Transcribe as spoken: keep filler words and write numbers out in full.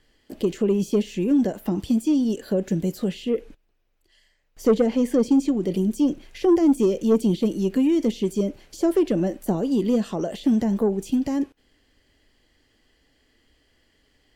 给出了一些实用的防骗建议和准备措施。随着黑色星期五的临近，圣诞节也仅剩一个月的时间，消费者们早已列好了圣诞购物清单。